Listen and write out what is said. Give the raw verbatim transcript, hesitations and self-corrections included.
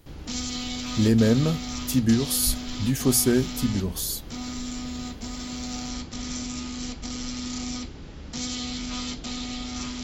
Les Mêmes, Tiburce, Dufausset, Tiburce.